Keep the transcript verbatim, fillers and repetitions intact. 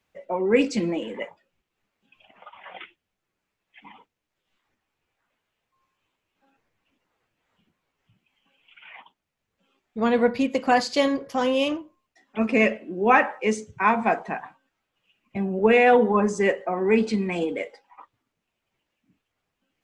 originated. You want to repeat the question, Tong Ying? Okay, what is Avatar and where was it originated?